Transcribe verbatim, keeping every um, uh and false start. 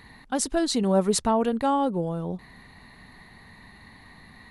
I suppose you know every spout and gargoyle.